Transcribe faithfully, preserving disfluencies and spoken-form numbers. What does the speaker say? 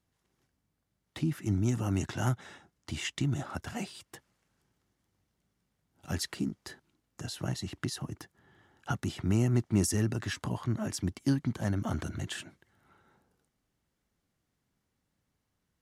Tief in mir war mir klar, die Stimme hat recht. Als Kind, das weiß ich bis heute, habe ich mehr mit mir selber gesprochen als mit irgendeinem anderen Menschen.